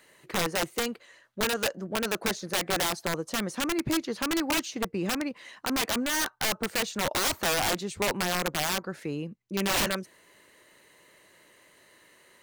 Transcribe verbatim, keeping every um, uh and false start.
Because I think one of the one of the questions I get asked all the time is, how many pages, how many words should it be? How many? I'm like, I'm not a professional author. I just wrote my autobiography, you know, and I'm